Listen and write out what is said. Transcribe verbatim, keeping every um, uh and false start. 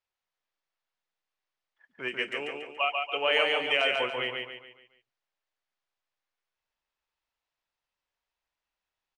De que tú, tú vayas a mundial por fin.